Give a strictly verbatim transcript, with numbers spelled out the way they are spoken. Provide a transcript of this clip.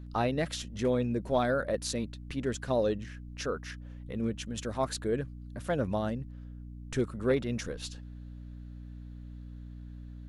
I next joined the choir at Saint Peter's College Church, in which Mister Hawksgood, a friend of mine, took great interest.